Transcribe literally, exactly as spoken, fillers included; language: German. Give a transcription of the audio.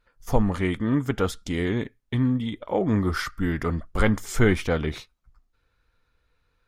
Vom Regen wird das Gel in die Augen gespült und brennt fürchterlich.